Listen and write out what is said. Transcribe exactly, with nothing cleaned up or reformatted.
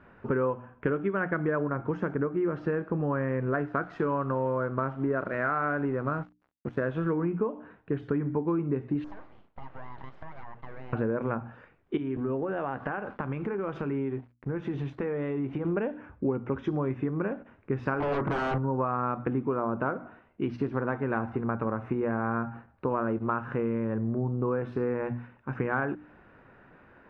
pero creo que iban a cambiar alguna cosa, creo que iba a ser como en live action o en más vida real y demás. O sea, eso es lo único que estoy un poco indeciso de verla. Y luego de Avatar, también creo que va a salir, no sé si es este diciembre o el próximo diciembre, que sale otra nueva película de Avatar. Y sí es verdad que la cinematografía, toda la imagen, el mundo ese, al final